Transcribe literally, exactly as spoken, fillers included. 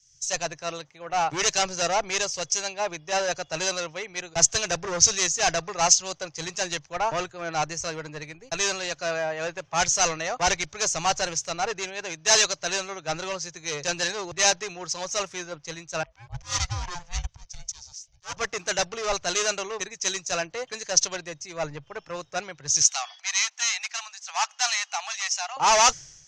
శాఖ అధికారులకి కూడా వీడియో కాన్ఫరెన్స్ ద్వారా మీరు స్వచ్ఛందంగా విద్యార్థుల యొక్క తల్లిదండ్రులపై మీరు ఖచ్చితంగా డబ్బులు వసూలు చేసి ఆ డబ్బులు రాష్ట్ర ప్రభుత్వం చెల్లించాలని చెప్పి కూడా మౌలికమైన ఆదేశాలు ఇవ్వడం జరిగింది. తల్లిదండ్రుల యొక్క ఏవైతే పాఠశాలలు ఉన్నాయో వారికి ఇప్పటికే సమాచారం ఇస్తున్నారు. దీని మీద విద్యార్థి యొక్క తల్లిదండ్రులు గందరగోళ స్థితికి చెందిన విద్యార్థి మూడు సంవత్సరాల ఫీజు చెల్లించాలి కాబట్టి ఇంత డబ్బులు ఇవాళ తల్లిదండ్రులు తిరిగి చెల్లించాలంటే నుంచి కష్టపడి తెచ్చి ఇవ్వాలని చెప్పి ప్రభుత్వాన్ని మేము ప్రశ్నిస్తాము. మీరైతే ఎన్నికల ముందు ఇచ్చిన వాగ్దానాలు అయితే అమలు చేశారో ఆ వాగ్